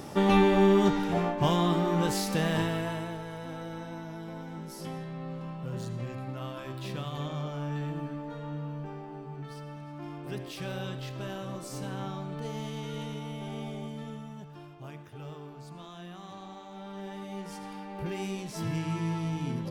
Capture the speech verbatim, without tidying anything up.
on the stairs as midnight chimes, the church bell sounding. I close my eyes, please heed